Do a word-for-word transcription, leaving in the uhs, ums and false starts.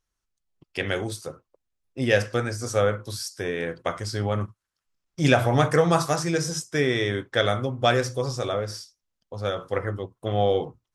que me gusta. Y ya después necesito saber, pues, este, para qué soy bueno. Y la forma creo más fácil es este calando varias cosas a la vez. O sea, por ejemplo, como